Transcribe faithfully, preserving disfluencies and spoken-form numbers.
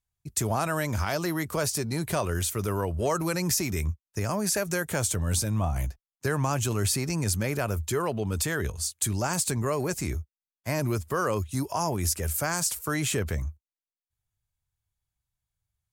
to honoring highly requested new colors for their award-winning seating, they always have their customers in mind. Their modular seating is made out of durable materials to last and grow with you. And with Burrow, you always get fast, free shipping.